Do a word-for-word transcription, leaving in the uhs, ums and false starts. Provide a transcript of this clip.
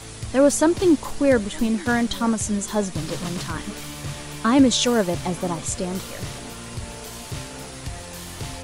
There was something queer between her and Thomason's husband at one time. I am as sure of it as that I stand here.